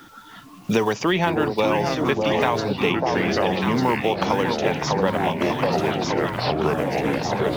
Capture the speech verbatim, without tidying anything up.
There were three hundred wells, fifty thousand date trees, and innumerable color tints spread among them.